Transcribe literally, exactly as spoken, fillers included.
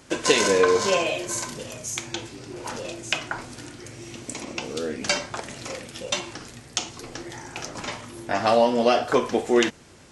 Potato. Yes, yes, yes. Alrighty. Okay. Now, how long will that cook before you...